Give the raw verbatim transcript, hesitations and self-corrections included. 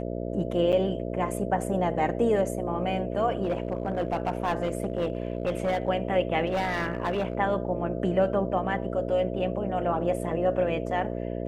y que él casi pasa inadvertido ese momento, y después cuando el papá fallece que él se da cuenta de que había, había estado como en piloto automático todo el tiempo y no lo había sabido aprovechar